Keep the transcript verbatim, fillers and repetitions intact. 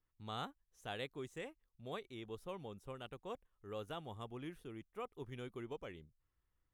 মা, ছাৰে কৈছে মই এই বছৰ মঞ্চৰ নাটকত ৰজা মহাবলীৰ চৰিত্ৰত অভিনয় কৰিব পাৰিম।